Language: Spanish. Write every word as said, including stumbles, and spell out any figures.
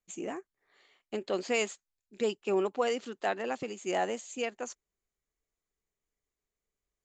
felicidad. Entonces, de que uno puede disfrutar de la felicidad de ciertas